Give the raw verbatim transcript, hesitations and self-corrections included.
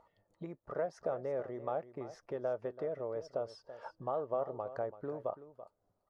Li preskaŭ ne rimarkis, ke la vetero estas malvarma kaj pluva.